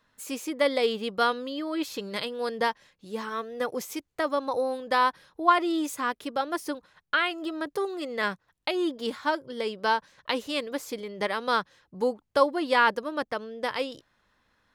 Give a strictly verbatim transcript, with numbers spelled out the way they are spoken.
ꯁꯤꯗ ꯂꯩꯔꯤꯕ ꯃꯤꯑꯣꯏꯁꯤꯡꯅ ꯑꯩꯉꯣꯟꯗ ꯌꯥꯝꯅ ꯎꯁꯤꯠꯇꯕ ꯃꯑꯣꯡꯗ ꯋꯥꯔꯤ ꯁꯥꯈꯤꯕ ꯑꯃꯁꯨꯡ ꯑꯥꯏꯟꯒꯤ ꯃꯇꯨꯡ ꯏꯟꯅ ꯑꯩꯒꯤ ꯍꯛ ꯂꯩꯕ ꯑꯍꯦꯟꯕ ꯁꯤꯂꯤꯟꯗꯔ ꯑꯃ ꯕꯨꯛ ꯇꯧꯕ ꯌꯥꯗꯕ ꯃꯇꯝꯗ ꯑꯩ